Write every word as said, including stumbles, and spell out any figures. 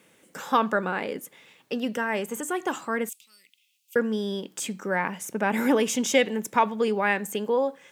compromise. And you guys, this is like the hardest part for me to grasp about a relationship, and that's probably why I'm single,